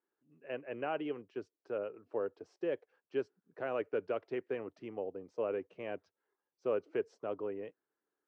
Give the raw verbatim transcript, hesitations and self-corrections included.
and and not even just to, for it to stick, just kind of like the duct tape thing with T-molding, so that it can't, so it fits snugly